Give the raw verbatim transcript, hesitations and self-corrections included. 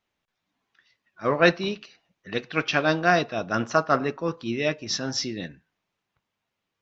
Aurretik, elektro-txaranga eta dantza taldeko kideak izan ziren.